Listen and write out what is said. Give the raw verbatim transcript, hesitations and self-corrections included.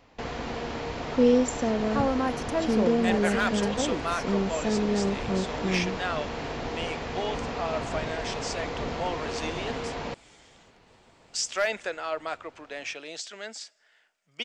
Qui stava scendendo la casa in San Laufey. Financial sector more resilient, strengthen our macroprudential instruments,